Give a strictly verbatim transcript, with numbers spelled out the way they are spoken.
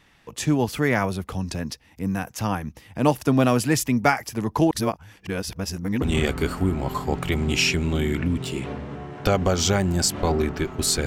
two or three hours of content in that time. And often when I was listening back to the recordings about ніяких вимог, окрім нищівної люті та бажання спалити усе